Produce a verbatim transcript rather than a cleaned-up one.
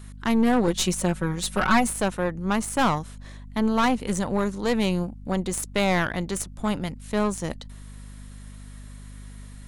I know what she suffers, for I suffered myself, and life isn't worth living when despair and disappointment fills it.